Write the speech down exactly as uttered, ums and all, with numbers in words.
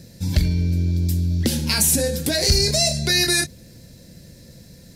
I said, baby, baby.